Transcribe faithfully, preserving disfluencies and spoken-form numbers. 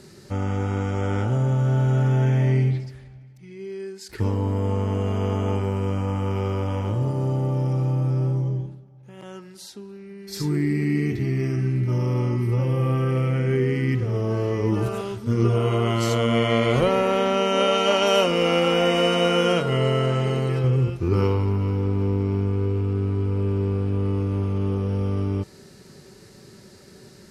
Night is calm and sweet, sweet in the light of love.